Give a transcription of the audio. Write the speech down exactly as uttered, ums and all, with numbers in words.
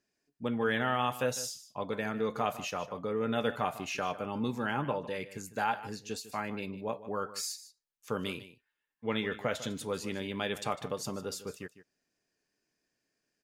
when we're in our office, I'll go down to a coffee shop. I'll go to another coffee shop and I'll move around all day because that is just finding what works for me. One of your questions was, you know, you might have talked about some of this with your